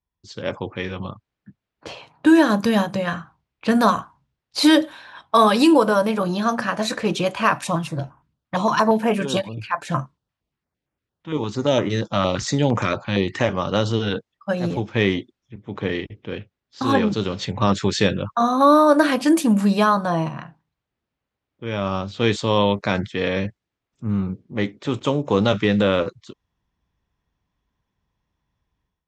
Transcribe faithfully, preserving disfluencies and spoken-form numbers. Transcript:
是 Apple Pay 的吗？对呀，对呀，对呀，真的。其实，呃，英国的那种银行卡它是可以直接 tap 上去的，然后 Apple Pay 就直对，接可以 我 tap 上，对我知道银呃信用卡可以 tap 嘛，但是 可以。Apple Pay 就不可以。对，是有哦，这种情况出现的。哦，那还真挺不一样的哎。对啊，所以说感觉，嗯，美就中国那边的